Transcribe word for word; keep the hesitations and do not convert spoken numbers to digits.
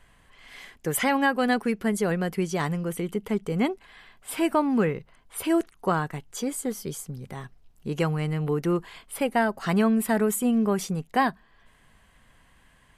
또 사용하거나 구입한 지 얼마 되지 않은 것을 뜻할 때는 새 건물, 새 옷과 같이 쓸 수 있습니다. 이 경우에는 모두 새가 관형사로 쓰인 것이니까